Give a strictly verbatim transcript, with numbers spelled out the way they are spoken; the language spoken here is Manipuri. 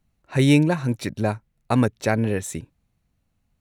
ꯍꯌꯦꯡꯂ ꯍꯪꯆꯤꯠꯂ ꯑꯃ ꯆꯥꯟꯅꯔꯁꯤ꯫